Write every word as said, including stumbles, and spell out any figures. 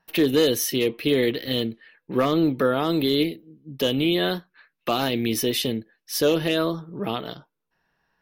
After this, he appeared in Rang Birangi Duniya by musician Sohail Rana.